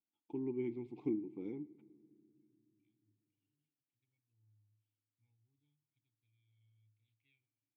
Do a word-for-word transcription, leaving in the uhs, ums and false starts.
كله بيهجم في كله، فاهم؟ دي برضو موجودة، حتة ال- التشجيع